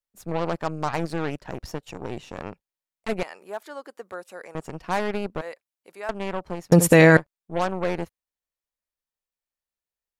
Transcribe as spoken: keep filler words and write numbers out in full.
It's more like a misery type situation. Again, you have to look at the birth chart in its entirety, but if you have natal placements there, one way to